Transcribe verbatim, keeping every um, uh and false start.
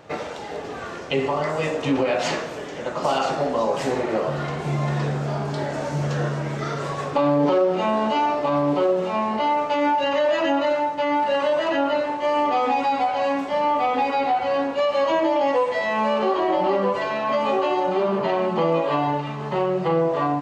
A violin duet in a classical mode. Here we go.